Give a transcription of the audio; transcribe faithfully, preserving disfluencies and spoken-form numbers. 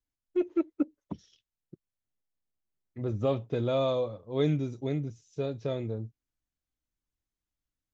بالظبط، لا. ويندوز ويندوز ساوند.